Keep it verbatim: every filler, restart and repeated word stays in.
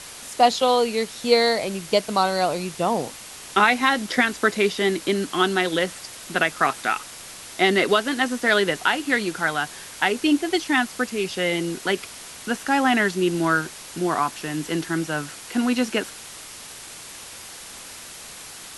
special, you're here and you get the monorail or you don't? I had transportation in on my list that I crossed off. And it wasn't necessarily this. I hear you, Carla. I think that the transportation, like the Skyliners need more more options in terms of, can we just get